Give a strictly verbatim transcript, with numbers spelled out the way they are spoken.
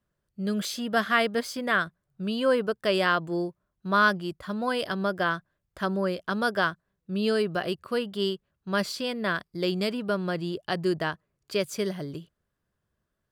ꯅꯨꯡꯁꯤꯕ ꯍꯥꯏꯕꯁꯤꯅ ꯃꯤꯑꯣꯏꯕ ꯀꯌꯥꯕꯨ ꯃꯥꯒꯤ ꯊꯝꯃꯣꯏ ꯑꯃꯒ ꯊꯝꯃꯣꯏ ꯑꯃꯒ ꯃꯤꯑꯣꯏꯕ ꯑꯩꯈꯣꯏꯒꯤ ꯃꯁꯦꯟꯅ ꯂꯩꯅꯔꯤꯕ ꯃꯔꯤ ꯑꯗꯨꯗ ꯆꯦꯠꯁꯤꯜꯍꯜꯂꯤ꯫